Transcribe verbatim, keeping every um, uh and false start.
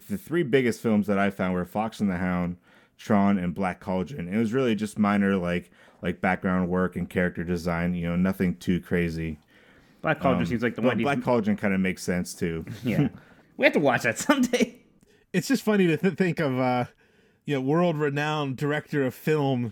the three biggest films that I found were Fox and the Hound, Tron, and Black Cauldron. It was really just minor like like background work and character design, you know, nothing too crazy. Black Cauldron um, seems like the one. Black Cauldron kind of makes sense too. Yeah, we have to watch that someday. It's just funny to th- think of, uh, you know, world-renowned director of film